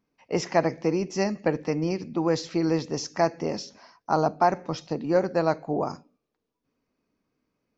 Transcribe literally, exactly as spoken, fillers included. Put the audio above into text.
Es caracteritzen per tenir dues files d'escates a la part posterior de la cua.